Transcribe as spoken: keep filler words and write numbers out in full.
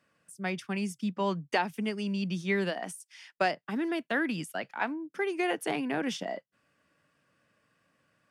My twenties people definitely need to hear this. But I'm in my thirties. Like, I'm pretty good at saying no to shit.